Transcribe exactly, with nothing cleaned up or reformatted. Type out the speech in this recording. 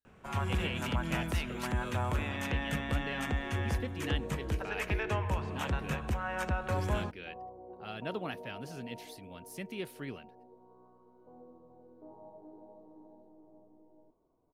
He's fifty-nine and fifty-five. It's not good. Uh, another one I found. This is an interesting one. Cynthia Freeland.